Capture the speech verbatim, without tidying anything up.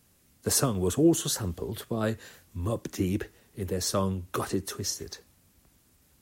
The song was also sampled by Mobb Deep in their song Got It Twisted.